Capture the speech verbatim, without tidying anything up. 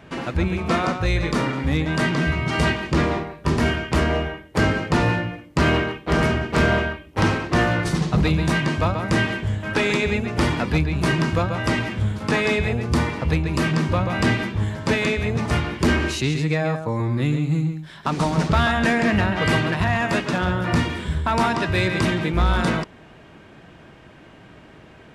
Be my baby for me. Aviva, baby, Aviva, baby, Aviva, baby. She's a gal for me. I'm gonna find her tonight, we're gonna have a time. I want the baby to be mine.